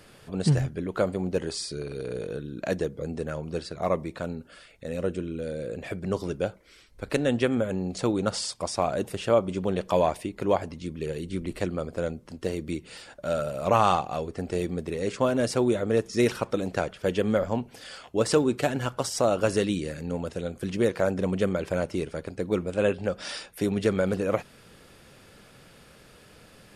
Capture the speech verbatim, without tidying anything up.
ونستهبل. وكان في مدرس الأدب عندنا ومدرس العربي كان يعني رجل نحب نغضبه، فكنا نجمع نسوي نص قصائد، فالشباب يجيبون لي قوافي، كل واحد يجيب لي يجيب لي كلمة مثلا تنتهي براء أو تنتهي بمدري إيش، وأنا أسوي عملية زي الخط الإنتاج، فأجمعهم وأسوي كأنها قصة غزلية. إنه مثلا في الجبيل كان عندنا مجمع الفناتير، فكنت أقول مثلا إنه في مجمع مثل رحت